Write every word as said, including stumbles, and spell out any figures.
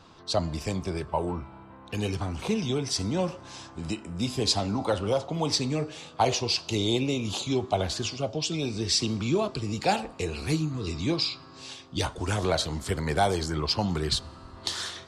San Vicente de Paúl. En el Evangelio el Señor, dice San Lucas, ¿verdad?, cómo el Señor a esos que Él eligió para ser sus apóstoles les envió a predicar el reino de Dios y a curar las enfermedades de los hombres.